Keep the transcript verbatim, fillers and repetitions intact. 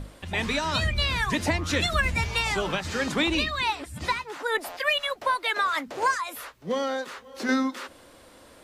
And beyond. New, new. Detention. Newer than new. Sylvester and Tweety. Newest. That includes three new Pokemon, plus... One, two...